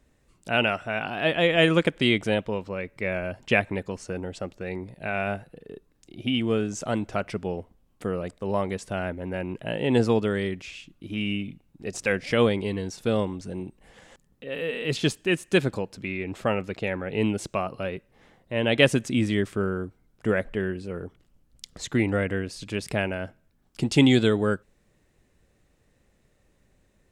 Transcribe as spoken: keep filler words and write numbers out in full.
I don't know. I, I, I look at the example of like uh, Jack Nicholson or something. Uh, he was untouchable for like the longest time, and then uh, in his older age, he it started showing in his films, and it's just it's difficult to be in front of the camera in the spotlight. And I guess it's easier for directors or screenwriters to just kind of continue their work